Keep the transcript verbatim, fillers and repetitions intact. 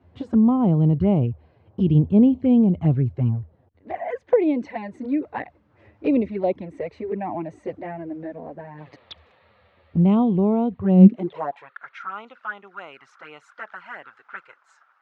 just a mile in a day, eating anything and everything. That is pretty intense, and you, I, even if you like insects, you would not want to sit down in the middle of that. Now Laura, Greg, and Patrick are trying to find a way to stay a step ahead of the crickets.